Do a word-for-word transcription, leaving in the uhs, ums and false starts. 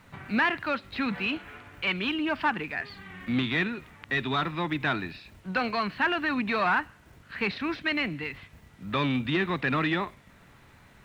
Marcos Chuti, Emilio Fábregas. Miguel Eduardo Vitales. Don Gonzalo de Ulloa, Jesús Menéndez. Don Diego Tenorio,